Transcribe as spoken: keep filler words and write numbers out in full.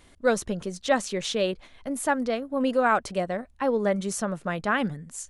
Rose pink is just your shade, and someday, when we go out together, I will lend you some of my diamonds.